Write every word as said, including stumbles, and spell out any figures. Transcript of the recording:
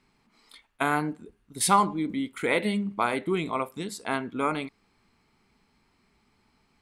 And the sound we'll be creating by doing all of this and learning